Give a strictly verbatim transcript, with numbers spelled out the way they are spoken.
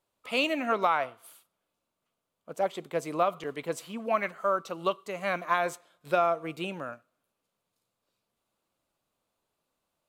pain in her life. Well, it's actually because he loved her, because he wanted her to look to him as the Redeemer.